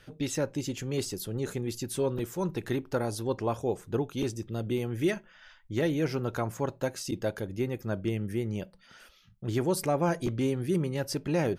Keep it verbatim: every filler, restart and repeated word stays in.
пятьдесят тысяч в месяц. У них инвестиционный фонд и крипторазвод лохов. Друг ездит на бэ эм вэ, я езжу на комфорт такси, так как денег на бэ эм вэ нет. Его слова и бэ эм вэ меня цепляют.